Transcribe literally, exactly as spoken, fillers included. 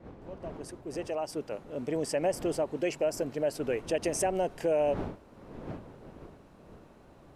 Cohorta a crescut cu zece la sută în primul semestru sau cu doisprezece la sută în trimestrul doi, ceea ce înseamnă că